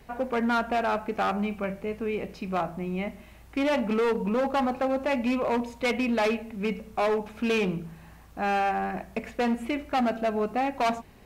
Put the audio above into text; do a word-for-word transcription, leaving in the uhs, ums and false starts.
आपको पढ़ना आता है और आप किताब नहीं पढ़ते तो ये अच्छी बात नहीं है। फिर है ग्लो। ग्लो का मतलब होता है give out steady light with out flame. Expensive का मतलब होता है कॉस्ट